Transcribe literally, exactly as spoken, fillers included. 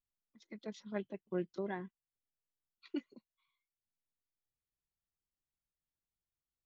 Es que te hace falta cultura.